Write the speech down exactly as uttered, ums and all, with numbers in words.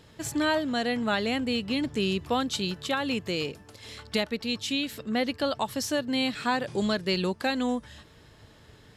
ਇਸ ਨਾਲ ਮਰਨ ਵਾਲਿਆਂ ਦੀ ਗਿਣਤੀ ਪਹੁੰਚੀ ਚਾਲੀ ਤੇ। ਡੈਪੂਟੀ ਚੀਫ ਮੈਡੀਕਲ ਆਫਿਸਰ ਨੇ ਹਰ ਉਮਰ ਦੇ ਲੋਕਾਂ ਨੂੰ